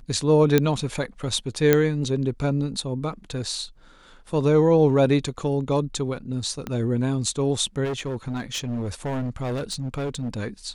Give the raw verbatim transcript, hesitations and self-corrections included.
This law did not affect Presbyterians, Independents, or Baptists, for they were all ready to call God to witness that they renounced all spiritual connection with foreign prelates and potentates.